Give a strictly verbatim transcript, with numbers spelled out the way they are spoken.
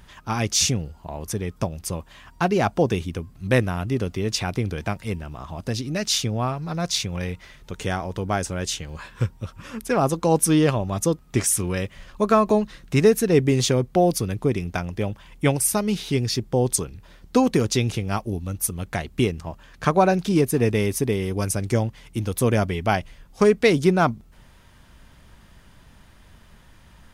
啊爱唱吼，这个动作啊，你也布袋戏都唔免啊，你都伫咧车顶就会当演啊嘛吼。但是因来唱啊，慢慢唱咧，都骑奥多拜出来唱，这嘛做古锥的吼嘛，做特殊的。我感觉讲，伫咧这个民俗保存的过程当中，用什么形式保存？拄到情形啊，我们怎么改变吼？卡我咱记的这个咧，这个元山宫，因都做了袂歹，花八囡仔。